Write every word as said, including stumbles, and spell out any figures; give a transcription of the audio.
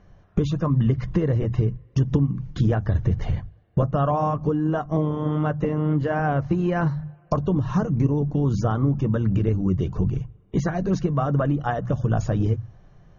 बेशक हम लिखते रहे थे जो तुम किया करते थे। वतरा कुल्ल उम्मतिन जासिया, और तुम हर गिरोह को जानू के बल गिरे हुए देखोगे। इस आयत और उसके बाद वाली आयत का खुलासा यह है